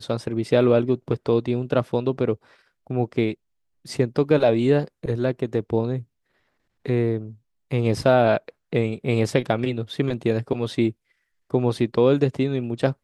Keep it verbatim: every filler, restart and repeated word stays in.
persona servicial o algo, pues todo tiene un trasfondo, pero como que siento que la vida es la que te pone eh, en esa, en, en ese camino, ¿sí me entiendes? Como si, como si todo el destino y muchas